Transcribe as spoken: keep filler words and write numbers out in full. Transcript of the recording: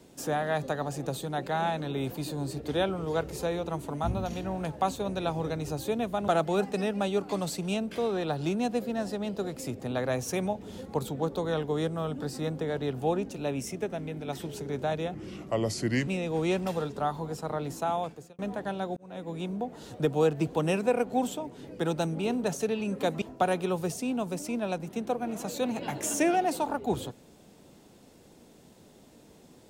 Se haga esta capacitación acá en el edificio consistorial, un lugar que se ha ido transformando también en un espacio donde las organizaciones van para poder tener mayor conocimiento de las líneas de financiamiento que existen. Le agradecemos, por supuesto, que al gobierno del presidente Gabriel Boric, la visita también de la subsecretaria a la Seremi de Gobierno por el trabajo que se ha realizado, especialmente acá en la comuna de Coquimbo, de poder disponer de recursos, pero también de hacer el hincapié para que los vecinos, vecinas, las distintas organizaciones accedan a esos recursos.